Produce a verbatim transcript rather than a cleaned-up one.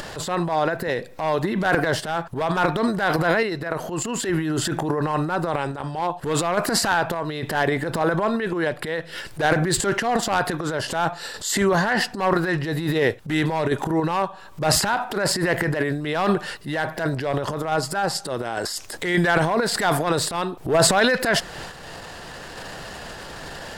انسان به حالت عادی برگشته و مردم دغدغه‌ای در خصوص ویروس کرونا ندارند، اما وزارت صحت عامه تحریک طالبان میگوید که در بیست و چهار ساعت گذشته سی و هشت مورد جدید بیماری کرونا به ثبت رسیده که در این میان یک تن جان خود را از دست داده است. این در حالی است که افغانستان وسایل تشخیص